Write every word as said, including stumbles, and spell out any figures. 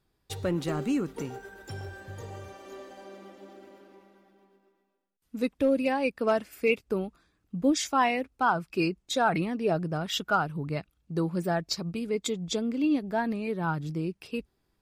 पंजाबी उत्ते ਵਿਕਟੋਰੀਆ ਇੱਕ ਵਾਰ ਫਿਰ ਤੋਂ ਬੁਸ਼ਫਾਇਰ ਭਾਵ ਕਿ ਝਾੜੀਆਂ ਦੀ ਅੱਗ ਦਾ ਸ਼ਿਕਾਰ ਹੋ ਗਿਆ। ਦੋ ਹਜ਼ਾਰ ਛੱਬੀ ਵਿੱਚ ਜੰਗਲੀ ਅੱਗਾਂ ਨੇ ਰਾਜ ਦੇ ਖੇਤ